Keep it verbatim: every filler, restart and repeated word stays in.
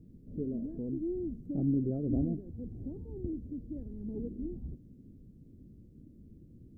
Chill out, son. I'm nearly out of ammo. Someone needs to share ammo with me.